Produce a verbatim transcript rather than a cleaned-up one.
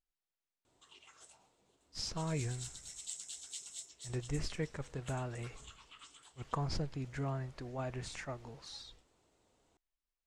Sayun and the district of the valley were constantly drawn into wider struggles.